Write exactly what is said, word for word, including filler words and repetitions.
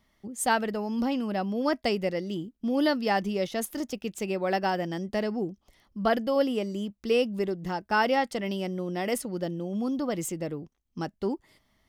ಸಾವಿರದ ಒಂಬೈನೂರ ಮೂವತ್ತೈದರಲ್ಲಿ ಮೂಲವ್ಯಾಧಿಯ ಶಸ್ತ್ರಚಿಕಿತ್ಸೆಗೆ ಒಳಗಾದ ನಂತರವೂ ಬರ್ದೋಲಿಯಲ್ಲಿ ಪ್ಲೇಗ್ ವಿರುದ್ಧ ಕಾರ್ಯಾಚರಣೆಯನ್ನು ನಡೆಸುವುದನ್ನು ಮುಂದುವರಿಸಿದರು ಮತ್ತು